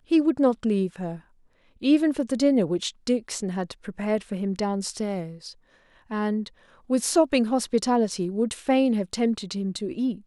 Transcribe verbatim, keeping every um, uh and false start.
He would not leave her, even for the dinner which Dixon had prepared for him downstairs, and, with sobbing hospitality, would fain have tempted him to eat.